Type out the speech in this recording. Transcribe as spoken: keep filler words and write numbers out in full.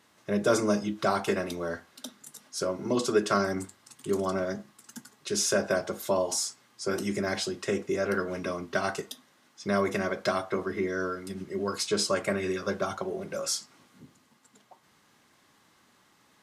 and it doesn't let you dock it anywhere. So most of the time you'll want to just set that to false so that you can actually take the editor window and dock it. So now we can have it docked over here, and it works just like any of the other dockable windows.